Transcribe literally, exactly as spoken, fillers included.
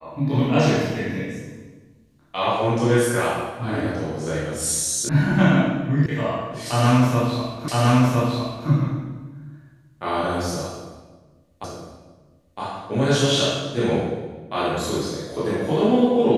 あ、本当ラジオ聞いてみたいです。あ、本当ですか。ありはい。がとうございます。向いてか、アナウンサーとか、アナウンサーとか。あ、アナウンサー。あ、あ、思い出しました。でも、あ、でもそうですね。こでも子供の頃